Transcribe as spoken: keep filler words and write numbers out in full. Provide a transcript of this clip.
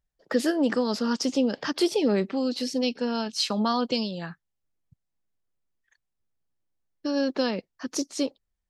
可是你跟我说他最近有，他最近有一部就是那个熊猫的电影啊，对对对，他最近。